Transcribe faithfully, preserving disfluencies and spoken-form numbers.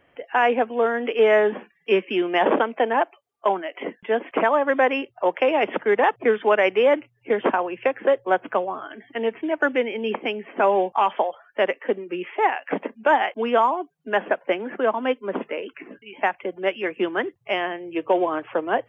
I have learned is if you mess something up, own it. Just tell everybody, okay, I screwed up. Here's what I did. Here's how we fix it. Let's go on. And it's never been anything so awful that it couldn't be fixed. But we all mess up things. We all make mistakes. You have to admit you're human, and you go on from it.